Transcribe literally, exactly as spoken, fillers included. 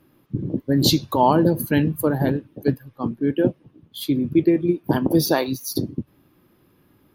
When she called her friend for help with her computer, she repeatedly emphasized